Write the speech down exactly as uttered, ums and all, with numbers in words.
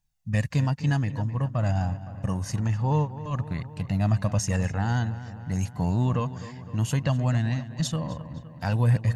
ver qué máquina me compro para producir mejor, que, que tenga más capacidad de RAM, de disco duro. No soy tan bueno en eso. Algo es, es